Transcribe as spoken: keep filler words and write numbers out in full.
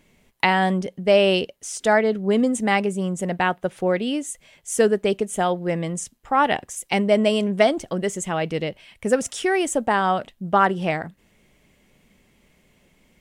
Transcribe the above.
And they started women's magazines in about the forties so that they could sell women's products. And then they invent, oh, this is how I did it, because I was curious about body hair.